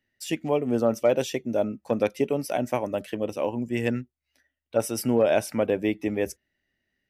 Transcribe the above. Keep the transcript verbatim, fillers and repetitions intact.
schicken wollt und wir sollen es weiterschicken, dann kontaktiert uns einfach und dann kriegen wir das auch irgendwie hin. Das ist nur erstmal der Weg, den wir jetzt